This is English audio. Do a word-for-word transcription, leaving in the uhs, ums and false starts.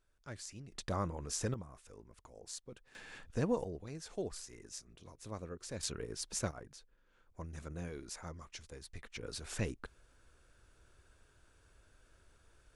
I've seen it done on a cinema film, of course, but there were always horses and lots of other accessories besides. One never knows how much of those pictures are fake.